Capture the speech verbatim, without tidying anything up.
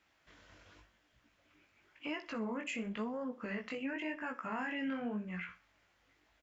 Это очень долго, это Юрий Гагарин умер.